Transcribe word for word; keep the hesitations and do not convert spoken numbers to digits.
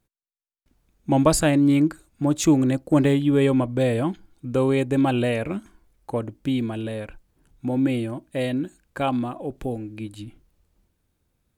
Mombasa en nying mochung' ne kuonde yueyo mabeyo, dho wedhe maler, kod pi maler, momiyo en kama opong' gi ji.